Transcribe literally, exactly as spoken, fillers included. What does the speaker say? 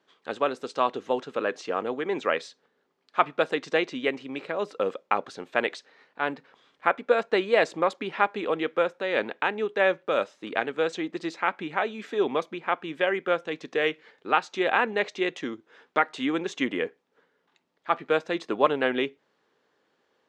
as well as the start of Volta Valenciana women's race. Happy birthday today to Yenti Michels of Alpecin Fenix, and happy birthday, yes, must be happy on your birthday and annual day of birth, the anniversary that is happy, how you feel, must be happy, very birthday today, last year and next year too. Back to you in the studio. Happy birthday to the one and only